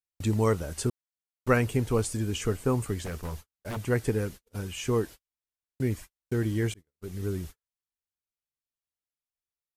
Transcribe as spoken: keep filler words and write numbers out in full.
do more of that. So Brian came to us to do the short film, for example. I directed a, a short maybe thirty years ago, but really